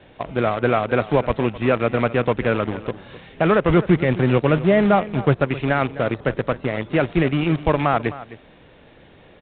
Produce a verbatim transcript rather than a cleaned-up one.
Della, della, della sua patologia, della dermatite atopica dell'adulto. E allora è proprio qui che entra in gioco l'azienda, in questa vicinanza rispetto ai pazienti, al fine di informarli